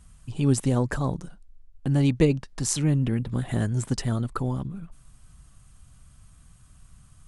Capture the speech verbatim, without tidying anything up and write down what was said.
He was the alcalde, and then he begged to surrender into my hands the town of Coamo.